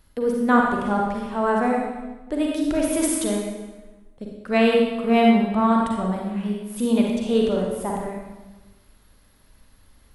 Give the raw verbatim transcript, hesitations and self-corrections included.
It was not the Kelpie, however, but the keeper's sister, the grey, grim, gaunt woman who I had seen at the table at supper.